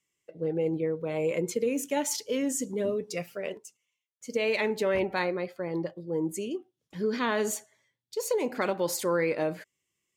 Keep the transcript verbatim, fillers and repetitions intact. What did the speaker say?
women your way. And today's guest is no different. Today, I'm joined by my friend, Lindsay, who has just an incredible story of